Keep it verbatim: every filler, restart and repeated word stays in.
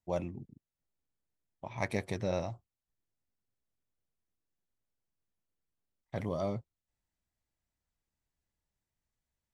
وال- وحاجة كده حلوة أوي.